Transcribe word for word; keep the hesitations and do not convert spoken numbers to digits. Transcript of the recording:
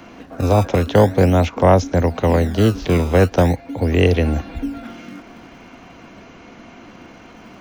Завтра теплый, наш классный руководитель в этом уверены.